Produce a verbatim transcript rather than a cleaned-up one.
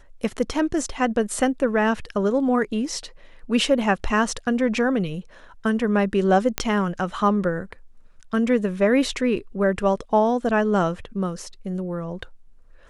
If the tempest had but sent the raft a little more east, we should have passed under Germany, under my beloved town of Hamburg, under the very street where dwelt all that I loved most in the world.